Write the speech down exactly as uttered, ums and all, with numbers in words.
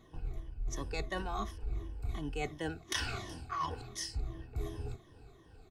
So get them off and get them out.